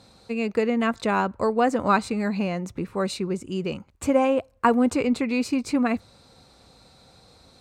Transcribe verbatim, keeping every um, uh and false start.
doing a good enough job or wasn't washing her hands before she was eating. Today, I want to introduce you to my